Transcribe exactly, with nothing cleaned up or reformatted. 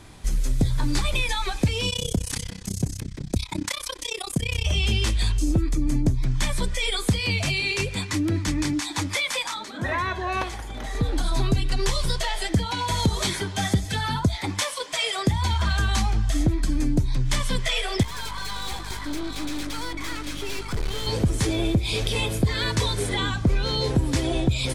I'm lighting on my feet, and that's what they don't see. Mm-mm. That's what they don't see. Mm-mm. I'm dancing on my Bravo! Oh, make them move so fast and go, so fast and go, and that's what they don't know. Mm-mm. That's what they don't know. Mm-mm. But I keep cruising, can't stop, won't stop.